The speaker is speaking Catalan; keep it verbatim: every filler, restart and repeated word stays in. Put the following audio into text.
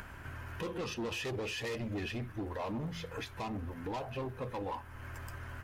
Totes les seves sèries i programes estan doblats al català.